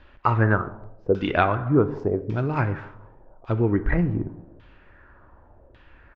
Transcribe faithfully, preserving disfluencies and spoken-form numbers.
"Avenant," said the owl, "you have saved my life. I will repay you."